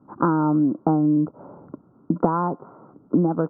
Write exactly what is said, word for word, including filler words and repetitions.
Um, and that's never